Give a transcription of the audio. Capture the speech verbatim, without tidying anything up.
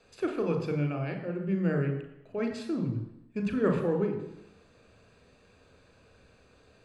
Mister Phillotson and I are to be married quite soon, in three or four weeks.